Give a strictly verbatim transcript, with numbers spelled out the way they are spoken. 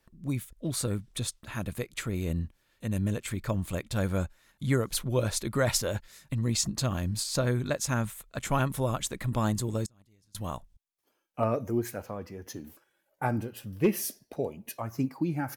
We've also just had a victory in, in a military conflict over Europe's worst aggressor in recent times. So let's have a triumphal arch that combines all those ideas as well. Uh, there was that idea too. And at this point, I think we have